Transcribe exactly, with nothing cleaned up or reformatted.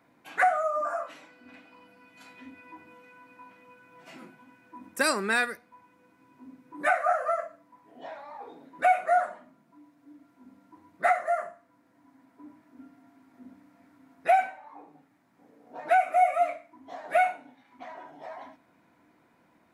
Tell him, Maverick.